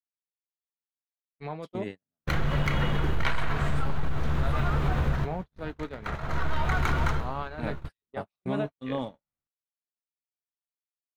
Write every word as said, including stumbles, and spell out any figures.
熊本？綺麗。熊本最高だよね。ああ、なんだっけ。いや、熊本の